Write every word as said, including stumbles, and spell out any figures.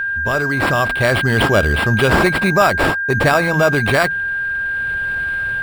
Buttery soft cashmere sweaters from just sixty bucks. Italian leather jacket.